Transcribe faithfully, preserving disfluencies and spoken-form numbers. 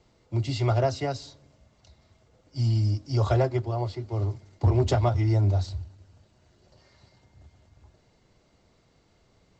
Muchísimas gracias y, y ojalá que podamos ir por, por muchas más viviendas.